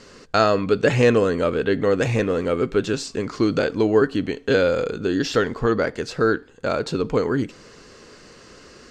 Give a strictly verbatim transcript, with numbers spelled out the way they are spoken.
Um, but the handling of it, ignore the handling of it, but just include that Lewerke, uh, that your starting quarterback gets hurt uh, to the point where he